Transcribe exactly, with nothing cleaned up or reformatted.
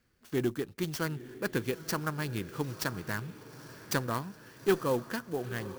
về điều kiện kinh doanh đã thực hiện trong năm hai nghìn không trăm mười tám. Trong đó, yêu cầu các bộ ngành